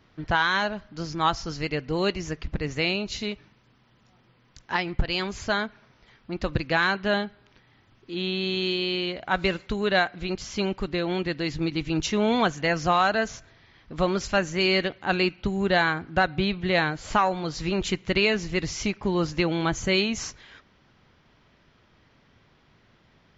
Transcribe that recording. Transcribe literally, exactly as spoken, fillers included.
dos nossos vereadores aqui presentes, a imprensa, muito obrigada. E abertura vinte e cinco de um de dois mil e vinte e um, às dez horas. Vamos fazer a leitura da Bíblia, Salmos vinte e três, versículos de um a seis.